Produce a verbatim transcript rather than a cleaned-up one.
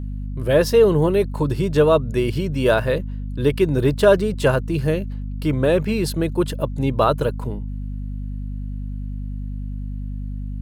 वैसे उन्होंने खुद ही जवाब दे ही दिया है, लेकिन ऋचाजी चाहती हैं कि मैं भी इसमें कुछ अपनी बात रखूँ।